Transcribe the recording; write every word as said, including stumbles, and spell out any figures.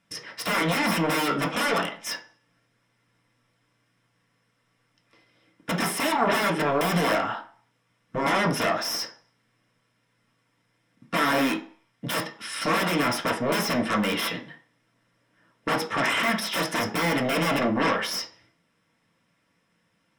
start using the, the playlists. But the same way the media molds us by just flooding us with misinformation, what's perhaps just as bad and maybe even worse